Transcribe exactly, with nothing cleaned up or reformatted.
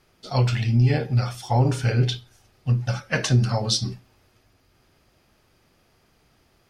Autolinie nach Frauenfeld und nach Ettenhausen.